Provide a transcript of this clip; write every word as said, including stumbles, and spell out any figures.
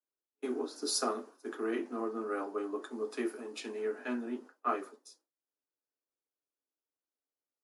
He was the son of the Great Northern Railway locomotive engineer Henry Ivatt.